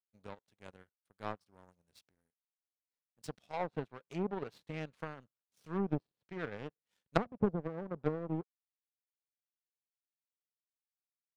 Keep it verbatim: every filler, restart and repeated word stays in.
built together for God's dwelling in the Spirit. And so Paul says we're able to stand firm through the Spirit, not because of our own ability,